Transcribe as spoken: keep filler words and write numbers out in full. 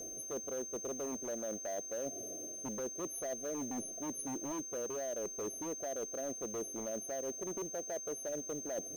Aceste proiecte trebuie implementate și decât să avem discuții ulterioare pe fiecare tranșă de finanțare, cum din păcate s-a întâmplat.